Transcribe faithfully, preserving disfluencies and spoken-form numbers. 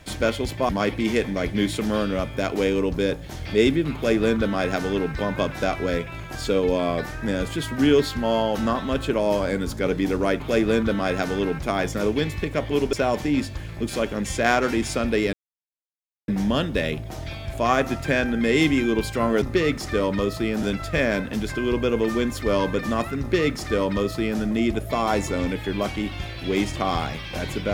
special spot might be hitting like New Smyrna up that way a little bit. Maybe even Play Linda might have a little bump up that way. So, uh, man, it's just real small, not much at all, and it's got to be the right. Play Linda might have a little ties. Now, the winds pick up a little bit southeast. Looks like on Saturday, Sunday, and Monday, five to ten, maybe a little stronger, big still, mostly in the ten, and just a little bit of a wind swell, but nothing big still, mostly in the knee to thigh zone if you're lucky, waist high. That's about